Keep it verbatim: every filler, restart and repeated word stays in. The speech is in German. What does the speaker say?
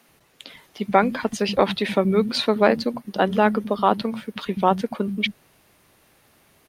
Die Bank hat sich auf die Vermögensverwaltung und Anlageberatung für private Kunden spezialisiert.